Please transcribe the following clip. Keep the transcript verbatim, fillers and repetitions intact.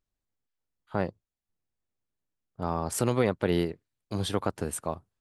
はい。ああ、その分やっぱり面白かったですか？